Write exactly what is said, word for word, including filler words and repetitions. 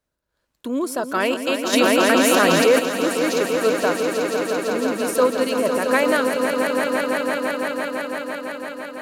तूं सकाळीं एक शिफ्ट आनी सांजेर दुसरी शिफ्ट करता. तूं विसव तरी घेता काय ना?